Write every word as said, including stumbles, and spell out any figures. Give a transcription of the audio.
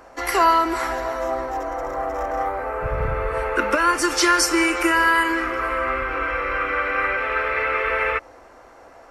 Come, the birds have just begun.